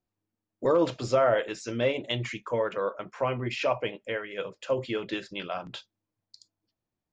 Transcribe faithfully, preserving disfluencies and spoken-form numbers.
World Bazaar is the main entry corridor and primary shopping area of Tokyo Disneyland.